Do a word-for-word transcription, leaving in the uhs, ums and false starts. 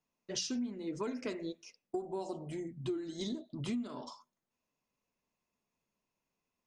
La cheminée volcanique au bord du de l'île du Nord.